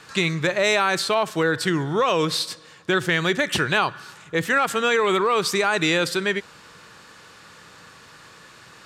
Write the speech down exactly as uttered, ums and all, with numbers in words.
asking the A I software to roast their family picture. Now, if you're not familiar with a roast, the idea is to maybe